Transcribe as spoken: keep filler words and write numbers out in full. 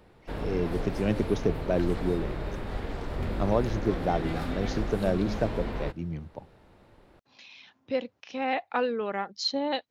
ed effettivamente questo è bello violento. Ma voglio sentire Dalila, l'hai inserito nella lista perché? Dimmi un po'. Perché allora c'è